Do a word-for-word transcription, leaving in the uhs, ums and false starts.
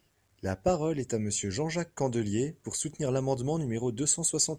La parole est à Monsieur Jean-Jacques Candelier, pour soutenir l'amendement numéro deux cent soixante.